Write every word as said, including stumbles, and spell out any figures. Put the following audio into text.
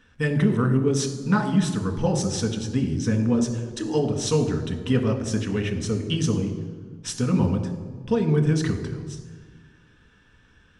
Vancouver, who was not used to repulses such as these and was too old a soldier to give up a situation so easily, stood a moment, playing with his coattails.